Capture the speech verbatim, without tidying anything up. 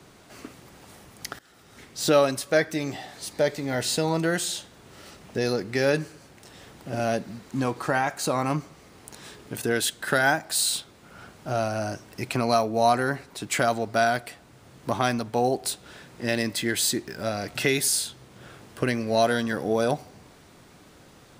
So inspecting inspecting our cylinders, they look good. Uh, no cracks on them. If there's cracks, uh, it can allow water to travel back behind the bolt and into your uh, case, putting water in your oil.